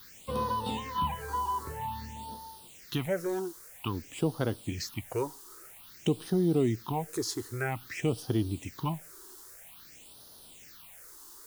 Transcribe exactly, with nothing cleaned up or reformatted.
Και βέβαια το πιο χαρακτηριστικό, το πιο ηρωικό και συχνά πιο θρηνητικό,